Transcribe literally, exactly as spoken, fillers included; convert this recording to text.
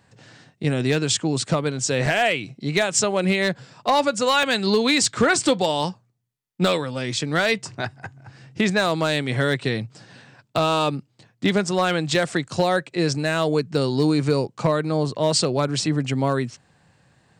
you know, the other schools come in and say, hey, you got someone here. Offensive lineman Luis Cristobal, no relation, right? He's now a Miami Hurricane. Um, defensive lineman Jeffrey Clark is now with the Louisville Cardinals. Also, wide receiver Jamari